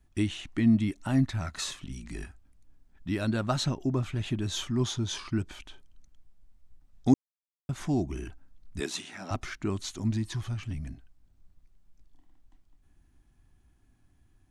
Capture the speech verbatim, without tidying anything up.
Ich bin die Eintagsfliege, die an der Wasseroberfläche des Flusses schlüpft, und der Vogel, der sich herabstürzt, um sie zu verschlingen.